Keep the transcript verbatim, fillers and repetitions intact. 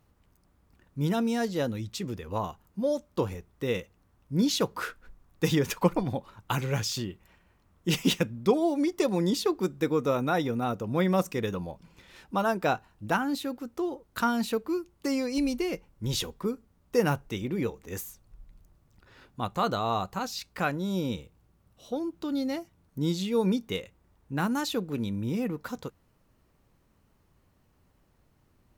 南アジアの一部ではもっと減ってに食っていうところもあるらしい。いやいや、どう見てもに食ってことはないよなと思いますけれども、まあなんか暖色と寒色っていう意味でに食ってなっているようです。まあただ確かに本当にね、虹を見てなな色に見えるかと